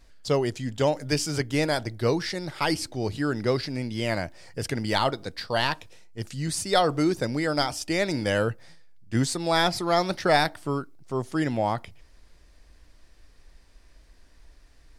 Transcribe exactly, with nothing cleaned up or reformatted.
So if you don't, this is again at the Goshen High School here in Goshen, Indiana. It's going to be out at the track. If you see our booth and we are not standing there, do some laps around the track for, for a Freedom Walk.